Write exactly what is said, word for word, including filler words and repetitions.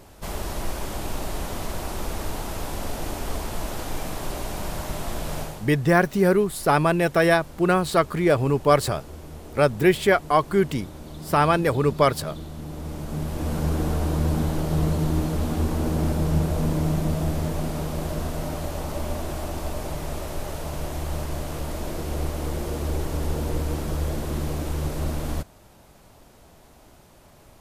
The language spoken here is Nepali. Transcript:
विद्यार्थीहरू सामान्यतया पुनः सक्रिय हुनुपर्छ र दृश्य अक्युटी सामान्य हुनुपर्छ।